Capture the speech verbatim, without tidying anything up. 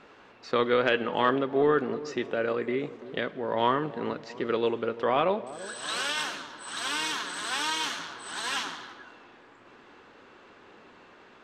So I'll go ahead and arm the board and let's see if that L E D, yep, we're armed, and let's give it a little bit of throttle.